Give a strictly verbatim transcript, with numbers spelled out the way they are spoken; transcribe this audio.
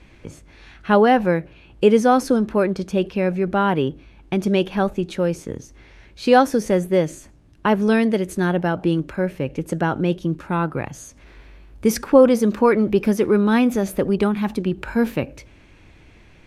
However, it is also important to take care of your body and to make healthy choices. She also says this, "I've learned that it's not about being perfect, it's about making progress." This quote is important because it reminds us that we don't have to be perfect